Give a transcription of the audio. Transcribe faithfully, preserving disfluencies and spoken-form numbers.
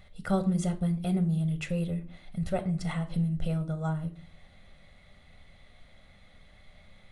He called Mazeppa an enemy and a traitor, and threatened to have him impaled alive.